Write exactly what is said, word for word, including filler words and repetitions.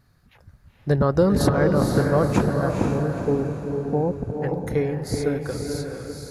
The northern side of the lodge had moved to Port and Cane circles.